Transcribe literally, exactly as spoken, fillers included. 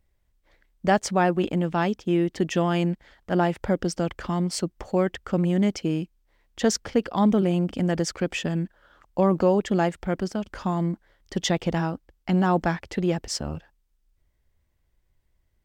That's why we invite you to join the life purpose dot com support community. Just click on the link in the description or go to life purpose dot com to check it out. And now back to the episode.